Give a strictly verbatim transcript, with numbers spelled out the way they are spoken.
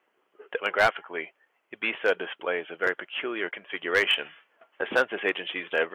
Demographically, Ibiza displays a very peculiar configuration, as census agencies diverge